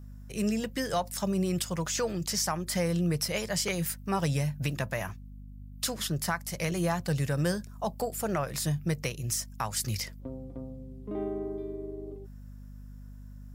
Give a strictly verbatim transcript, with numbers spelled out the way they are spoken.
En lille bid op fra min introduktion til samtalen med teaterchef Maria Vinterberg. Tusind tak til alle jer, der lytter med, og god fornøjelse med dagens afsnit.